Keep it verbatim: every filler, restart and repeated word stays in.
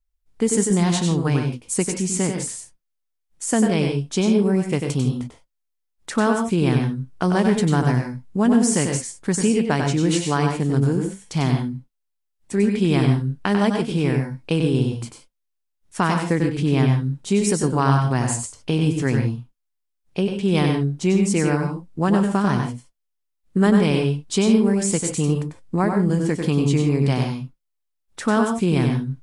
This is National Wake sixty-six. Sunday, January fifteenth. twelve p m A Letter to Mother, one oh six, preceded by Jewish Life in Lviv, ten. three p m I Like It Here, eighty-eight. five thirty p m Jews of the Wild West, eighty-three. eight p m June zeroth, one oh five. Monday, January sixteenth, Martin Luther King Junior Day. twelve p m